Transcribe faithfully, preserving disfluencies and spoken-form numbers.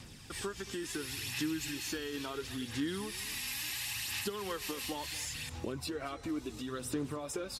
The perfect case of do as we say, not as we do. Don't wear flip-flops. Once you're happy with the de-rusting process,